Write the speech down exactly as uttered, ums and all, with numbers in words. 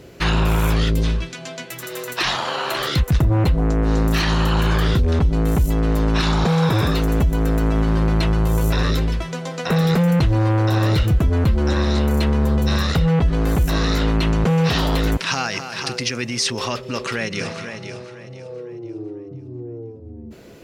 Tutti i giovedì su Hot Block Radio.